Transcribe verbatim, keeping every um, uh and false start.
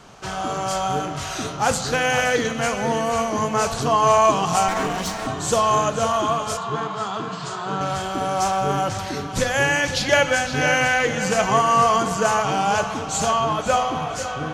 از خیمه اومد خواهرش سادات به محشر، تکیه به نیزه ها زد سادات